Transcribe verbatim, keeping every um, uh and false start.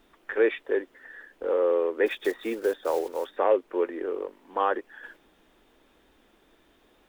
creșteri uh, excesive sau unor salturi uh, mari.